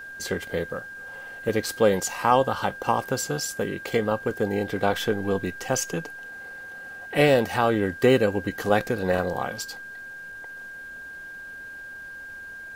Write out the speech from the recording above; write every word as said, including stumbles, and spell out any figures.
research paper. It explains how the hypothesis that you came up with in the introduction will be tested and how your data will be collected and analyzed.